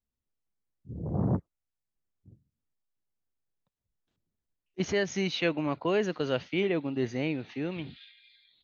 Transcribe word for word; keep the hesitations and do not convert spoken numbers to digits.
E você assiste alguma coisa com a sua filha, algum desenho, filme?